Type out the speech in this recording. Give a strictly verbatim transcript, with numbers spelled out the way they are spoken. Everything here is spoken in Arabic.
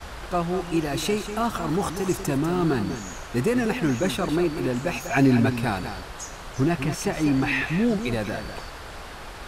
إلى شيء آخر مختلف تماما. لدينا نحن البشر ميل إلى البحث عن المكانة، هناك سعي محموم إلى ذلك.